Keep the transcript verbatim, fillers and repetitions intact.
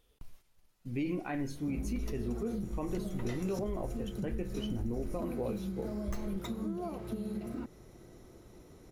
Wegen eines Suizidversuches kommt es zu Behinderungen auf der Strecke zwischen Hannover und Wolfsburg.